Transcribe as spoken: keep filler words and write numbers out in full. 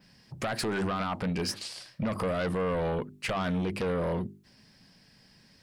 Brax will just run up and just knock her over or try and lick her or